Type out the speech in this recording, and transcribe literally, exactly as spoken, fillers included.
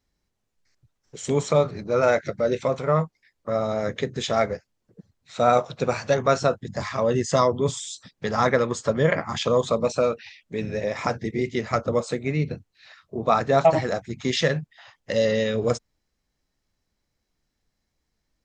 خصوصا ان انا كان بقالي فتره ما ركبتش عجل، فكنت بحتاج مثلا بتاع حوالي ساعة ونص بالعجلة مستمر عشان أوصل مثلا من حد بيتي لحد مصر الجديدة، وبعدها أفتح اه. الأبليكيشن. آه